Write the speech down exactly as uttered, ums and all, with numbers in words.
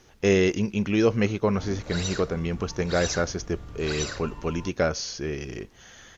eh, in- incluidos México. No sé si es que México también pues tenga esas este, eh, pol- políticas eh,